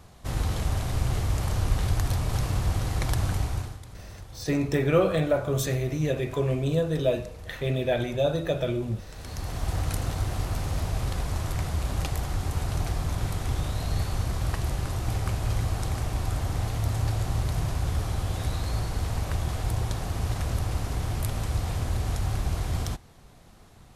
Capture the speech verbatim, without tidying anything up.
Se integró en la Consejería de Economía de la Generalidad de Cataluña.